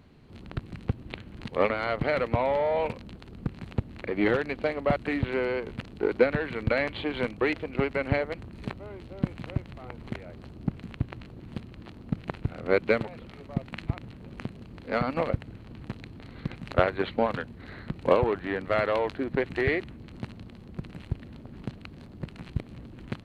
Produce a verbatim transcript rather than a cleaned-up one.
Well, now, I've had them all. Have you heard anything about these uh, the dinners and dances and briefings we've been having? Yeah, very, very, very fine reaction. I've had them. Yeah, I know it. I was just wondering. Well, would you invite all two fifty-eight?